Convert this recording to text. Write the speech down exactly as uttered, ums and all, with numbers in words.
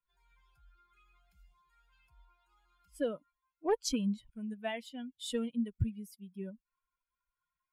So, what changed from the version shown in the previous video?